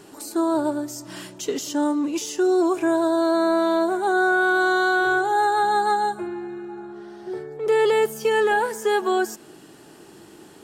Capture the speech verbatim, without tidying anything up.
بغض از چشام میشورم. دلت یه لحظه واسه